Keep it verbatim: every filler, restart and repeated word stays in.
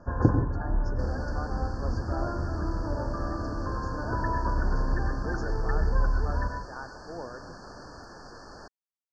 Two times a ton plus about visit Boswell Flood dot org.